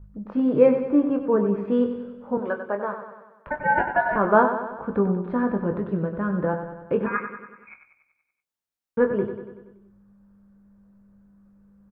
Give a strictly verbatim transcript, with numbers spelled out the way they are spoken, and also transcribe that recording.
G S ꯇꯤꯒꯤ ꯄꯣꯂꯤꯁꯤ ꯍꯣꯡꯂꯛꯄꯅ ꯊꯣꯛꯍꯟꯕ ꯈꯨꯗꯣꯡꯆꯥꯗꯕ ꯑꯗꯨꯒꯤ ꯃꯇꯥꯡꯗ ꯑꯩꯍꯥꯛ ꯈꯪꯂꯛꯂꯤ꯫